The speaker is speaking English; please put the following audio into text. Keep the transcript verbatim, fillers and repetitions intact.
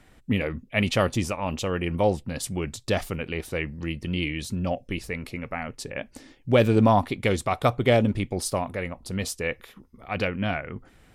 you know, any charities that aren't already involved in this would definitely, if they read the news, not be thinking about it. Whether the market goes back up again and people start getting optimistic, I don't know.